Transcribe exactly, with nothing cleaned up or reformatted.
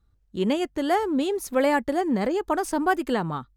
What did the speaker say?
இணையத்துல மீம்ஸ் விளையாட்டுல நெறைய பணம் சம்பாதிக்கலாமா?